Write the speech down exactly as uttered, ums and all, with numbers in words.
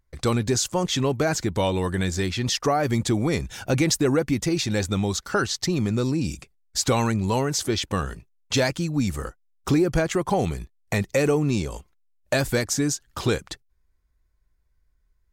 on a dysfunctional basketball organization striving to win against their reputation as the most cursed team in the league. Starring Lawrence Fishburne, Jackie Weaver, Cleopatra Coleman, and Ed O'Neill. F X's Clipped.